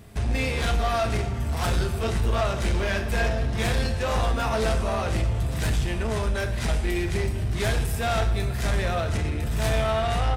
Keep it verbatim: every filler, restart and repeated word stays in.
يا غالي عالفطرة قويتك يلدوم على بالي مجنونك حبيبي يا ساكن خيالي خيال